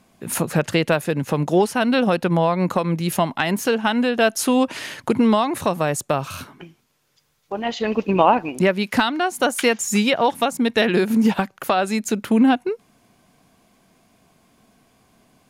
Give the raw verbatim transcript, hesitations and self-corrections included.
Vertreter vom Großhandel. Heute Morgen kommen die vom Einzelhandel dazu. Guten Morgen, Frau Weisbach. Wunderschönen guten Morgen. Ja, wie kam das, dass jetzt Sie auch was mit der Löwenjagd quasi zu tun hatten?